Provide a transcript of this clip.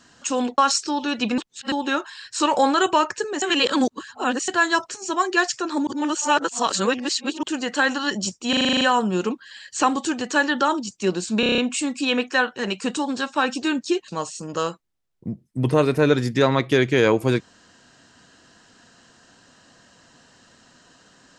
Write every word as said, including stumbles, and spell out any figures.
çoğunlukla hasta oluyor, dibinde oluyor. Sonra onlara baktım mesela ve ardından yaptığın zaman gerçekten hamurla sırada sağlıyor. Ve bu tür detayları ciddiye almıyorum. Sen bu tür detayları daha mı ciddiye alıyorsun? Benim çünkü yemekler hani kötü olunca fark ediyorum ki aslında. Bu tarz detayları ciddiye almak gerekiyor ya. Ufacık